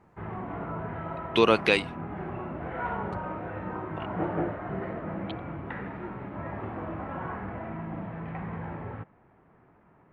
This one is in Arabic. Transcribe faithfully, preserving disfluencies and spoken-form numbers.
دورك جاي.